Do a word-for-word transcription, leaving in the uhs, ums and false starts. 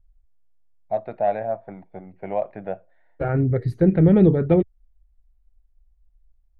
حطت عليها في ال... في, ال... في الوقت ده. عن باكستان تماما وبقت دوله.